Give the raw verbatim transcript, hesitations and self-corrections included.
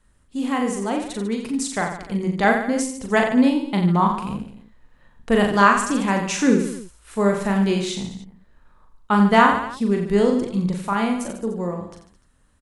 He had his life to reconstruct in the darkness, threatening and mocking. But at last he had truth for a foundation. On that he would build in defiance of the world.